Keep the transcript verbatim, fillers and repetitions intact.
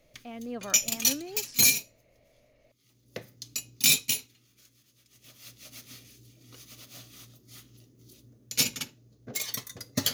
any of our enemies.